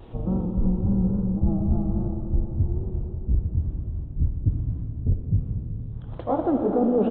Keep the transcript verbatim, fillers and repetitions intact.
W czwartym tygodniu